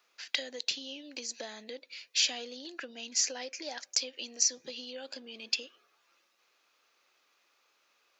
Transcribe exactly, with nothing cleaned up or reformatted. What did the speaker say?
After the team disbanded, Shailene remained slightly active in the superhero community.